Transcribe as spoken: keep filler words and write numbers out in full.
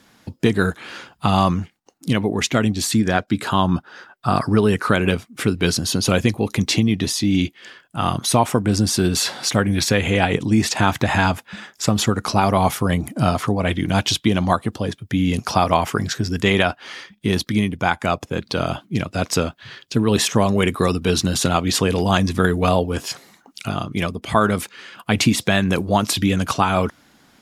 bigger, um, you know, but we're starting to see that become uh, really accretive for the business. And so I think we'll continue to see um, software businesses starting to say, hey, I at least have to have some sort of cloud offering uh, for what I do, not just be in a marketplace, but be in cloud offerings, because the data is beginning to back up that, uh, you know, that's a, it's a really strong way to grow the business. And obviously it aligns very well with, um, you know, the part of I T spend that wants to be in the cloud.